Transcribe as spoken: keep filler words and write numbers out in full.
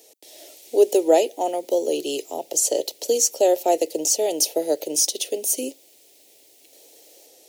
Would the Right Honourable Lady opposite please clarify the concerns for her constituency?